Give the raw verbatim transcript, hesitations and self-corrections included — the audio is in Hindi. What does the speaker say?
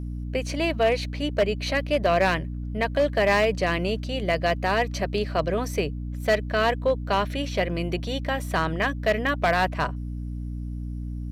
पिछले वर्ष भी परीक्षा के दौरान नकल कराए जाने की लगातार छपी खबरों से सरकार को काफी शर्मिंदगी का सामना करना पड़ा था।